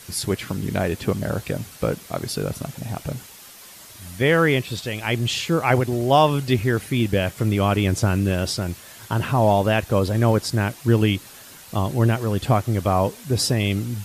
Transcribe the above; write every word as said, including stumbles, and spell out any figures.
switch from United to American, but obviously that's not going to happen. Very interesting. I'm sure I would love to hear feedback from the audience on this, on, on how all that goes. I know it's not really, uh, we're not really talking about the same